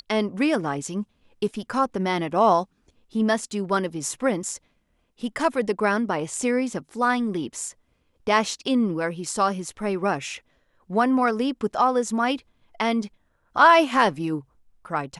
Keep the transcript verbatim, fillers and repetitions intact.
and realizing, if he caught the man at all, he must do one of his sprints, he covered the ground by a series of flying leaps, dashed in where he saw his prey rush, one more leap with all his might, and, "I have you!" cried